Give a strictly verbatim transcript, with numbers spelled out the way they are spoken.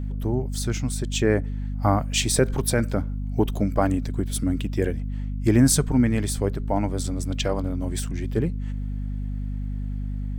всъщност е, че а, шейсет процента от компаниите, които сме анкетирали, или не са променили своите планове за назначаване на нови служители,